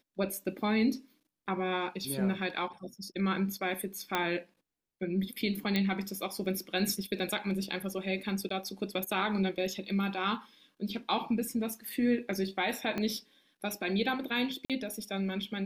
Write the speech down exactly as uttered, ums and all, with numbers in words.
what's the point? Aber ich ja. finde halt auch, dass ich immer im Zweifelsfall, mit vielen Freundinnen habe ich das auch so, wenn es brenzlig wird, dann sagt man sich einfach so, hey, kannst du dazu kurz was sagen? Und dann wäre ich halt immer da. Und ich habe auch ein bisschen das Gefühl, also ich weiß halt nicht, was bei mir damit reinspielt, dass ich dann manchmal